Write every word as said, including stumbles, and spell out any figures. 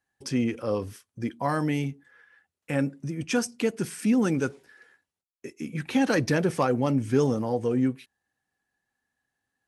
of the Army, and you just get the feeling that you can't identify one villain, although you